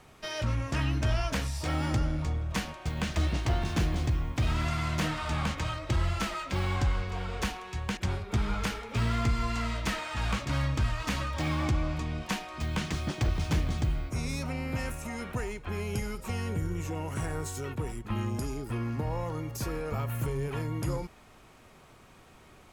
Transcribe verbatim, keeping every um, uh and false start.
To break me even more until I fade in your